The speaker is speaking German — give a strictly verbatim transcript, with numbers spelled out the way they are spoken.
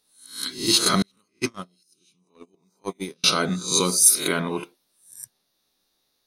Ich kann mich noch immer nicht zwischen Volvo und V W entscheiden, seufzt Gernot.